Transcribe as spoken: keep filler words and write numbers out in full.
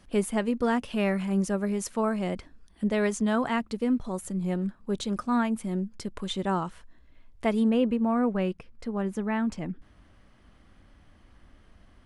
His heavy black hair hangs over his forehead, and there is no active impulse in him which inclines him to push it off, that he may be more awake to what is around him.